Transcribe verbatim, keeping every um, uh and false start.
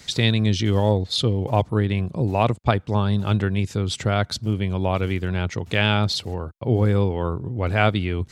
understanding is you're also operating a lot of pipeline underneath those tracks, moving a lot of either natural gas or oil or what have you.